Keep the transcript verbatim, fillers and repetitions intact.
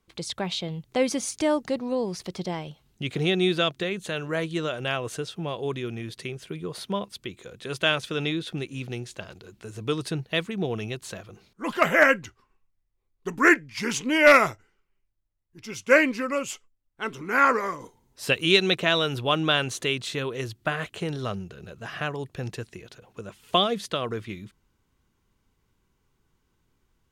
discretion. Those are still good rules for today. You can hear news updates and regular analysis from our audio news team through your smart speaker. Just ask for the news from the Evening Standard. There's a bulletin every morning at seven. Look ahead! The bridge is near! It is dangerous and narrow. Sir Ian McKellen's one-man stage show is back in London at the Harold Pinter Theatre with a five-star review